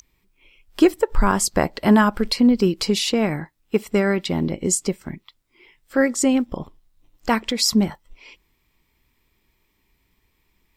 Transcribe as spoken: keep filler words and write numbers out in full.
Give the prospect an opportunity to share if their agenda is different. For example, Doctor Smith,